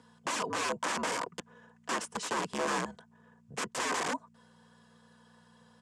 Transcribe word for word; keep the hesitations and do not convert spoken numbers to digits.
"What will come out?" asked the Shaggy Man. "The tail?"